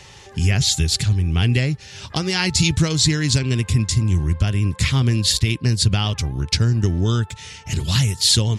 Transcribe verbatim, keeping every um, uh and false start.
Yes, this coming Monday, on the I T Pro Series, I'm going to continue rebutting common statements about a return to work and why it's so